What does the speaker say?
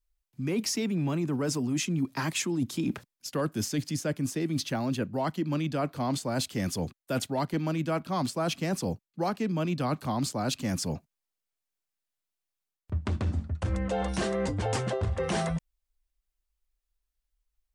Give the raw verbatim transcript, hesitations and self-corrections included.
Make saving money the resolution you actually keep. Start the sixty second savings challenge at rocketmoney.com slash cancel. That's rocketmoney.com slash cancel. rocketmoney.com slash cancel.